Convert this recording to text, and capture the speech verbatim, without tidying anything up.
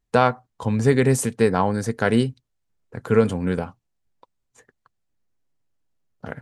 딱 검색을 했을 때 나오는 색깔이 딱 그런 종류다. 알-